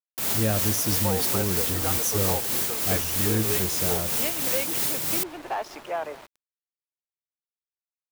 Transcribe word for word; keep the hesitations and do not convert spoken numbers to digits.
Yeah, this is my storage unit, so I've lived this out.